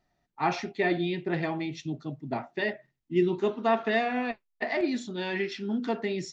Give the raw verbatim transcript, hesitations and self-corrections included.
Acho que aí entra realmente no campo da fé, e no campo da fé é isso, né? A gente nunca tem